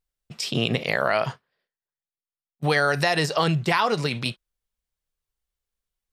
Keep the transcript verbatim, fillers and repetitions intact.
teen era, where that is undoubtedly